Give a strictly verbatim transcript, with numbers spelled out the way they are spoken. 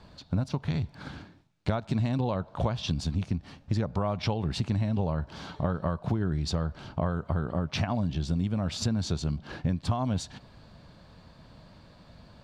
And that's okay. God can handle our questions, and he can, he's got broad shoulders. He can handle our, our, our queries, our, our, our, our challenges, and even our cynicism. And Thomas,